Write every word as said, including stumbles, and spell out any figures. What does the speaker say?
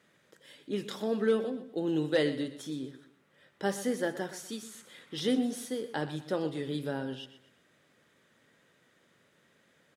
Ils trembleront aux nouvelles de Tyr. Passez à Tarsis, gémissez, habitants du rivage.